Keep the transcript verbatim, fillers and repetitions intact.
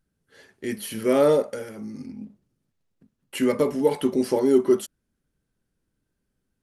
et tu vas, euh, tu vas pas pouvoir te conformer au code.